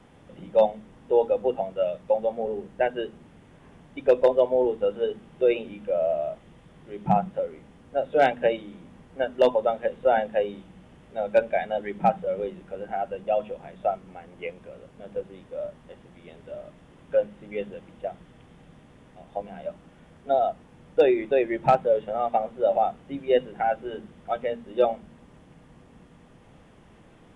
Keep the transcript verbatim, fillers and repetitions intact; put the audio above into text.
提供多个不同的工作目录，但是一个工作目录则是对应一个 repository。那虽然可以，那 local 端可以虽然可以那更改那 repository 的位置，可是它的要求还算蛮严格的。那这是一个 S V N 的跟 C V S 的比较。好，后面还有。那对于对 repository 存放方式的话 ，C V S 它是完全使用